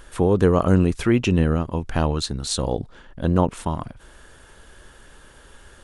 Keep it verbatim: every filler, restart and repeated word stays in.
For there are only three genera of powers in the soul, and not five.